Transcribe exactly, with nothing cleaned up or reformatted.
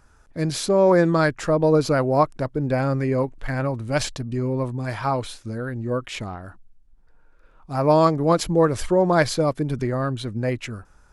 And so in my trouble as I walked up and down the oak-panelled vestibule of my house there in Yorkshire, I longed once more to throw myself into the arms of nature,